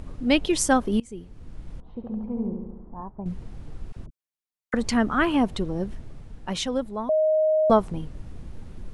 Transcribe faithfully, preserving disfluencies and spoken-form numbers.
Make yourself easy, she continued, laughing. For the time I have to live, I shall live long. Love me.